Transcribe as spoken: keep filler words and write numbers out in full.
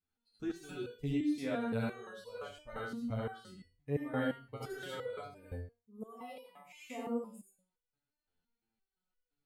Please visit T C I dot org slash privacy piracy. Hey, Mary, what's our show about today? Lloyd, our show is